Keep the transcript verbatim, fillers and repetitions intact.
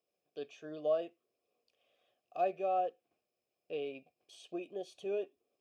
the True Light. I got a sweetness to it